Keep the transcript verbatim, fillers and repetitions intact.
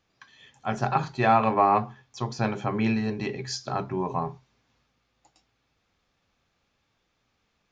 Als er acht Jahre war, zog seine Familie in die Extremadura.